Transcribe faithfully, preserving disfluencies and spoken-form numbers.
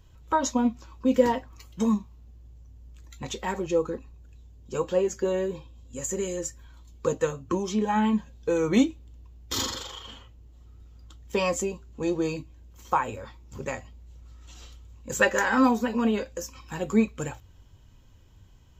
First one, we got boom. Not your average yogurt. Your play is good. Yes, it is. But the bougie line, uh, oui. Fancy, wee wee, fire with that. It's like, a, I don't know, it's like one of your, it's not a Greek, but a